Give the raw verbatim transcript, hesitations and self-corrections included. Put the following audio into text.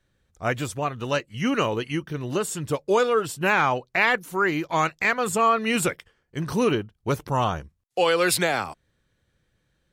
I just wanted to let you know that you can listen to Oilers Now ad-free on Amazon Music, included with Prime. Oilers Now.